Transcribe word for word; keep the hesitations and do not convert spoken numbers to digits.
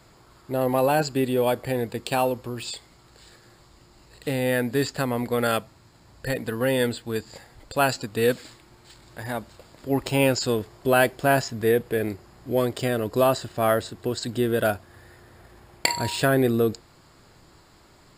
Now in my last video I painted the calipers, and this time I'm gonna paint the rims with Plastidip. I have four cans of black Plastidip and one can of Glossifier, supposed to give it a a shiny look